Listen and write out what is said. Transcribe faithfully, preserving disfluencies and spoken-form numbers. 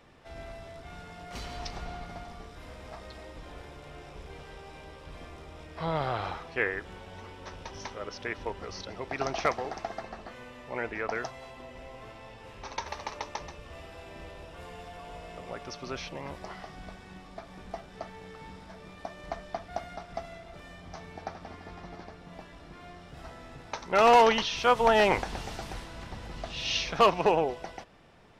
Okay. Just gotta stay focused and hope he doesn't shovel. One or the other. Don't like this positioning. No, he's shoveling! Shovel!